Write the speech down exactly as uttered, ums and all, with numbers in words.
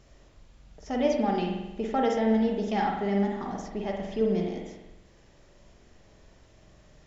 So this morning, before the ceremony began at Parliament House, we had a few minutes.